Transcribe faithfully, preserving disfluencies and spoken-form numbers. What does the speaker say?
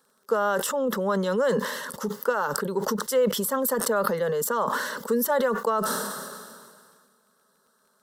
국가 총동원령은 국가 그리고 국제 비상사태와 관련해서 군사력과